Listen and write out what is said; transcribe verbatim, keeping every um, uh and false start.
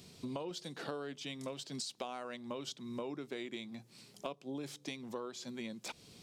most encouraging, most inspiring, most motivating, uplifting verse in the entire